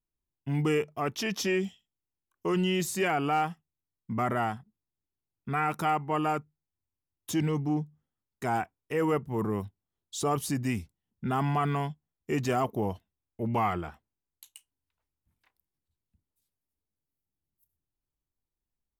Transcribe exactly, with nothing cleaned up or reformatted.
Mgbe ọchịchị onyeisi ala bara n'aka Bola Tinubu ka e wepụrụ sọbsidi na mmanụ eji akwọ ụgbọala.